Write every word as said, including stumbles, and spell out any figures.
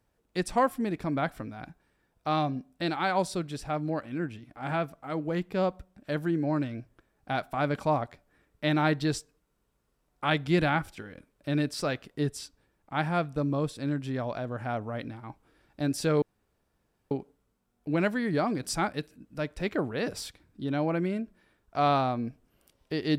it's hard for me to come back from that. Um, and I also just have more energy. I have, I wake up every morning at five o'clock and I just, I get after it. And it's like, it's, I have the most energy I'll ever have right now. And so whenever you're young, it's not, it's like, take a risk. You know what I mean? Um, it, it